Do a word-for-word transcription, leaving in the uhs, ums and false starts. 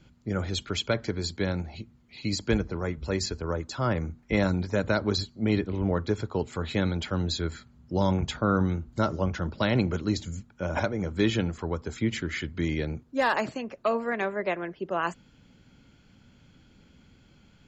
you know, his perspective has been he, he's been at the right place at the right time, and that that was made it a little more difficult for him in terms of long-term, not long-term planning, but at least uh, having a vision for what the future should be. And yeah, I think over and over again when people ask